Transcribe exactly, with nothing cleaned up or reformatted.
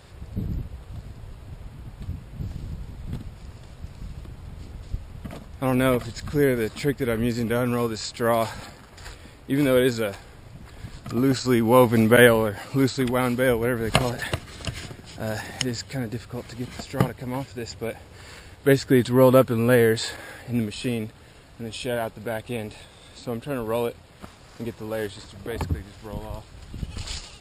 I don't know if it's clear the trick that I'm using to unroll this straw, even though it is a loosely woven bale or loosely wound bale, whatever they call it. Uh, it is kind of difficult to get the straw to come off this, but basically it's rolled up in layers in the machine and then shed out the back end. So I'm trying to roll it and get the layers just to basically just roll off.